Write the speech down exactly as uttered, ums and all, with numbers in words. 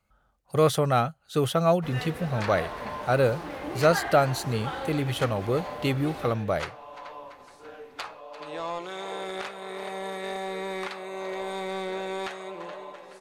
रोशनआ जौसाङाव दिन्थिफुंखांबाय आरो just डांसनि टेलिभिजनआवबो debut खालामबाय।